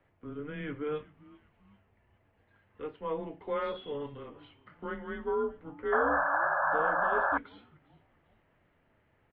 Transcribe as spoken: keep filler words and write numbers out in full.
But in any event, that's my little class on uh, spring reverb repair diagnostics.